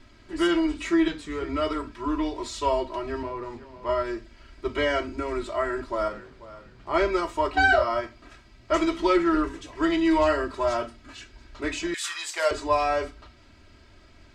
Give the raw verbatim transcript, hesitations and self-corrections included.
Been treated to another brutal assault on your modem by the band known as Ironclad. I am that fucking guy, having the pleasure of bringing you Ironclad. Make sure you see these guys live.